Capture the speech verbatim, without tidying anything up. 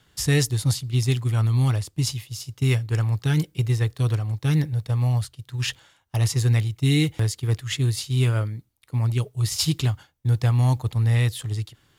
cesse de sensibiliser le gouvernement à la spécificité de la montagne et des acteurs de la montagne, notamment en ce qui touche à la saisonnalité, ce qui va toucher aussi, euh, comment dire, au cycle, notamment quand on est sur les équipements